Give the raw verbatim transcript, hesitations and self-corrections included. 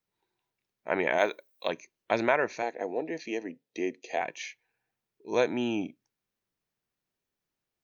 I mean, as like as a matter of fact, I wonder if he ever did catch. Let me